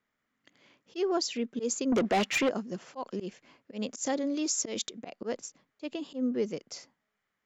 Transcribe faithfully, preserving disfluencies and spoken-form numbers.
He was replacing the battery of the forklift when it suddenly surged backwards, taking him with it.